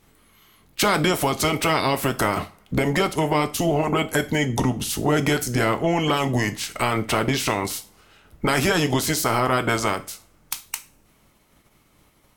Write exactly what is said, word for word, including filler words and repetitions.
Chad dey for Central Africa. Dem get over two hundred ethnic groups wey get their own language and traditions. Na here you go see Sahara Desert.